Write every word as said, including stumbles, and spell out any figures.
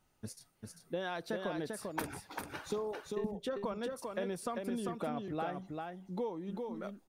Then I check then on I it. Check on it. So, so if you check on it, check on and it's something, and it's something you, can you can apply, apply. Go, you go. You,